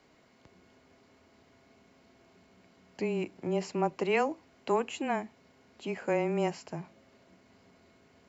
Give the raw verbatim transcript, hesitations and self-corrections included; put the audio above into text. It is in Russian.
ты не смотрел точно тихое место